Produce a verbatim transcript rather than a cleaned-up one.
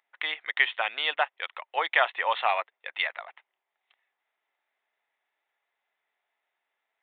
Me kysytään niiltä, jotka oikeasti osaavat ja tietävät.